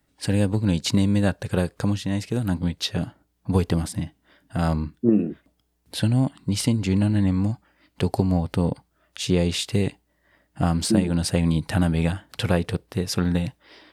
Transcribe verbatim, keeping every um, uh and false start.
それが僕のいちねんめだったからかもしれないですけど、なんかめっちゃ覚えてますね。Um, うん、そのにせんじゅうななねんもドコモと試合して、um, 最後の最後に田辺がトライ取って、それで